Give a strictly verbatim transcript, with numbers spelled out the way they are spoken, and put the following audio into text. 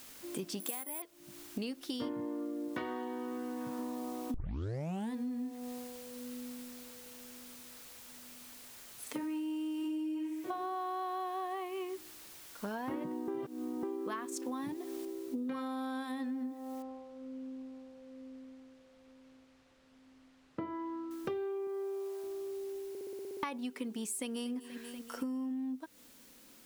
Did you get it? New key. One, three, five. Good. Last one. One. You can be singing Kumbaya.